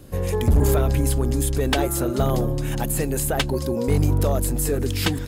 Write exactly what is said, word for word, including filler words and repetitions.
Do you find peace when you spend nights alone? I tend to cycle through many thoughts until the truth